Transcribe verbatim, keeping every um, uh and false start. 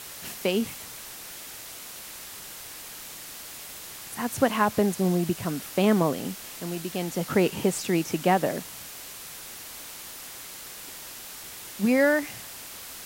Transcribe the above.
faith. That's what happens when we become family and we begin to create history together. We're